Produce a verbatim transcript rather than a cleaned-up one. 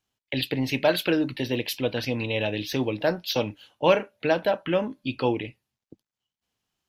Els principals productes de l'explotació minera del seu voltant són or, plata, plom i coure.